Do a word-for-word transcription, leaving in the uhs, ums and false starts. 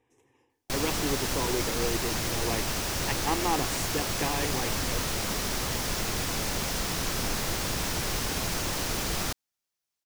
I wrestled with this all week. I really did. You know, like, I, I'm not a step guy. Like, you know,